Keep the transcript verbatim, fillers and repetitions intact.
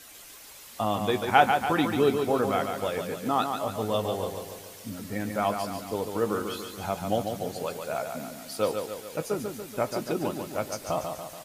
Um, they've had pretty good quarterback play, but not of the level of you know, Dan Fouts and Phillip Rivers to have multiples like that. And so that's a that's a good one. That's tough.